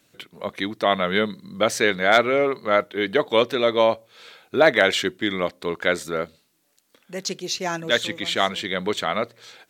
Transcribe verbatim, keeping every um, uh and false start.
aki utána jön beszélni erről, mert ő gyakorlatilag a legelső pillanattól kezdve. Decsikis János. Decsikis János, igen, bocsánat.